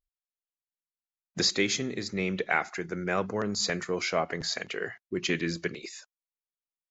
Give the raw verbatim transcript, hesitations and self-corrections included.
The station is named after the Melbourne Central shopping centre, which it is beneath.